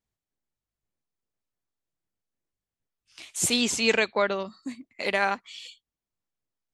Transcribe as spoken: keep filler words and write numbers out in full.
Sí, sí, recuerdo. Era